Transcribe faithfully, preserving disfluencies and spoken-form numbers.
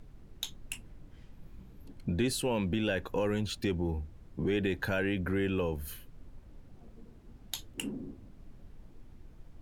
Dis one be like orange table wey dey carry grey love.